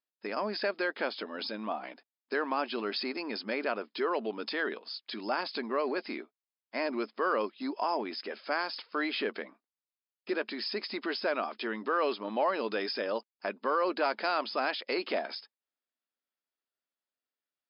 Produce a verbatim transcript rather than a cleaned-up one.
They always have their customers in mind. Their modular seating is made out of durable materials to last and grow with you. And with Burrow, you always get fast, free shipping. Get up to sixty percent off during Burrow's Memorial Day sale at burrow dot com slash A cast.